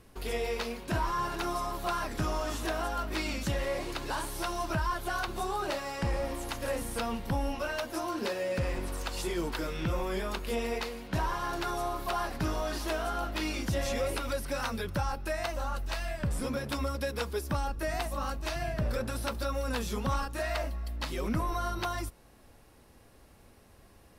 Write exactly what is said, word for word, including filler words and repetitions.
Cheio fac duș de obicei, las-o brața în bureți, trebuie să-mi pun brăduleți. Știu că nu-i ok, dar nu fac duș de obicei. Și o să vezi că am dreptate, zâmbetul meu te dă pe spate, că de o săptămână jumate eu nu m-am mai